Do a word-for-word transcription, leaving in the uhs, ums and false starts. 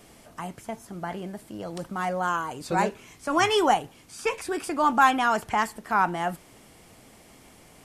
I upset somebody in the field with my lies, so right? So anyway, six weeks have gone by now as Pastor Carmev.